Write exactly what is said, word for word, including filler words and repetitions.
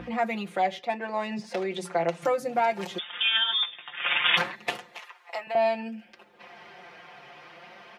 didn't have any fresh tenderloins, so we just got a frozen bag, which is... And then